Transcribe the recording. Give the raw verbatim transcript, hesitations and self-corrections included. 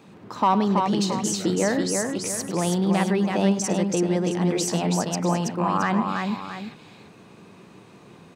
calming the patient's fears, explaining everything so that they really understand what's going on.